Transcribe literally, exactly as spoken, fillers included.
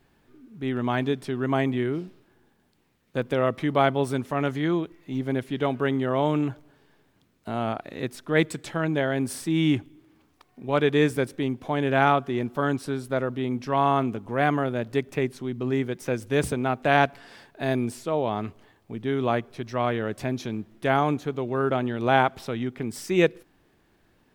be reminded to remind you that there are pew Bibles in front of you, even if you don't bring your own. Uh, it's great to turn there and see what it is that's being pointed out, the inferences that are being drawn, the grammar that dictates we believe it says this and not that, and so on. We do like to draw your attention down to the word on your lap so you can see it.